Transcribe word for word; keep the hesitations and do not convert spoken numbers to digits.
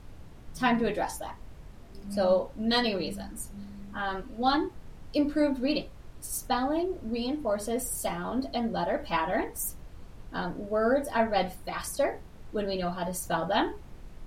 Time to address that. So many reasons. Um, one, improved reading. Spelling reinforces sound and letter patterns. Um, words are read faster when we know how to spell them.